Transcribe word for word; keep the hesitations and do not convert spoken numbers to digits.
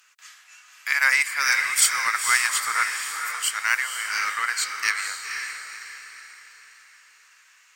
Era hija de Lucio Argüelles Toral, funcionario, y de Dolores Hevia.